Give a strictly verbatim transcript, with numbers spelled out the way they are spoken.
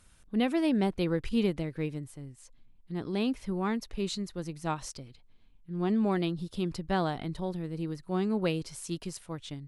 Whenever they met, they repeated their grievances, and at length Huarn's patience was exhausted, and one morning he came to Bella and told her that he was going away to seek his fortune,